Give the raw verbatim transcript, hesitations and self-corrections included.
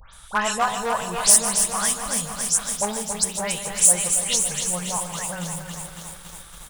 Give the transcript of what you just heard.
I have not brought you friendly fine things, only to the great to slay the children who are not my own.